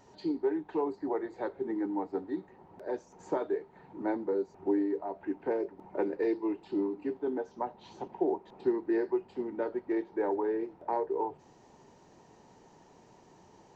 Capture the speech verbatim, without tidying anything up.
watching very closely what is happening in Mozambique. As SADC members, we are prepared and able to give them as much support to be able to navigate their way out of